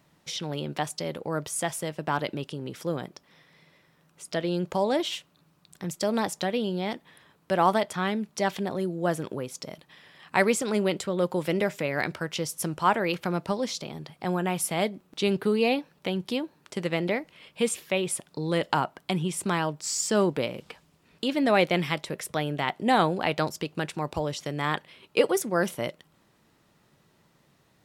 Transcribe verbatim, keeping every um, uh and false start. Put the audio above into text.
emotionally invested or obsessive about it making me fluent. Studying Polish? I'm still not studying it, but all that time definitely wasn't wasted. I recently went to a local vendor fair and purchased some pottery from a Polish stand, and when I said dziękuję, thank you, to the vendor, his face lit up and he smiled so big. Even though I then had to explain that, no, I don't speak much more Polish than that, it was worth it.